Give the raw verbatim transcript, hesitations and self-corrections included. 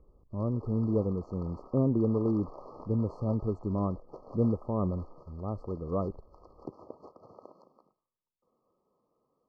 On came the other machines, Andy in the lead, then the Santos Dumont, then the Farman, and lastly the Wright.